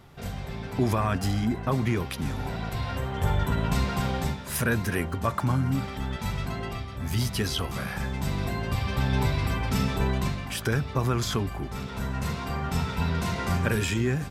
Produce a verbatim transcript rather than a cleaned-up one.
Uvádí audioknihu Fredrik Backman Vítězové. Čte Pavel Soukup. Režie